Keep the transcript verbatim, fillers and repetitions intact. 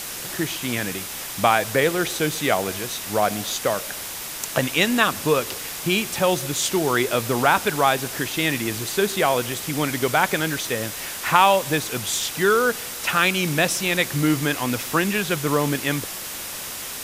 Christianity by Baylor sociologist Rodney Stark. And in that book, he tells the story of the rapid rise of Christianity. As a sociologist, he wanted to go back and understand how this obscure, tiny, messianic movement on the fringes of the Roman Empire